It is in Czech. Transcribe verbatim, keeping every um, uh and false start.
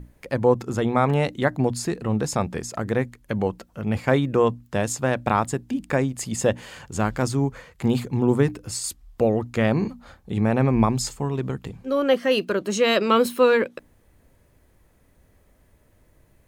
Abbott zajímá mě, jak moc si Ron DeSantis a Greg Abbott nechají do té své práce týkající se zákazu knih mluvit spolkem jménem Moms for Liberty. No nechají, protože Moms for